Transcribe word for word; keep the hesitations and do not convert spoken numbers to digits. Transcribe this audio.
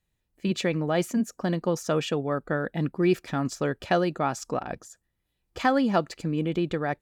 featuring licensed clinical social worker and grief counselor Kelly Grossklogs. Kelly helped community director